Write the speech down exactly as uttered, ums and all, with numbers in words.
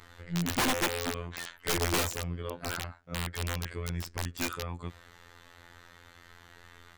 Когда я сам играл на канале КВН из политеха,